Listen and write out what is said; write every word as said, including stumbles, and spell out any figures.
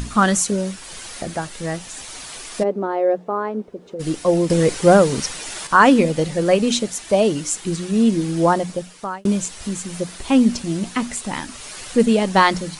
Connoisseur, said Doctor X. Read Myra a fine picture the older it grows. I hear that her ladyship's face is really one of the finest pieces of painting extant, with the advantage